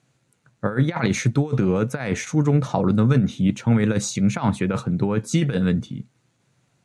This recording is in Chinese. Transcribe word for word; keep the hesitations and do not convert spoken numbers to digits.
而亚里士多德在书中讨论的问题成为了形上学的很多基本问题。